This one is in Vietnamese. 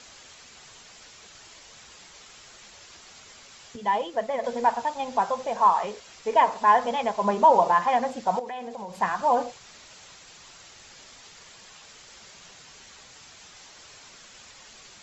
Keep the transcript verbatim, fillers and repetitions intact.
Thì đấy, vấn đề là tôi thấy bà thao tác nhanh quá, tôi phải hỏi. Với cả bà ơi, cái này là có mấy màu hả bà? Hay là nó chỉ có màu đen với màu xám thôi?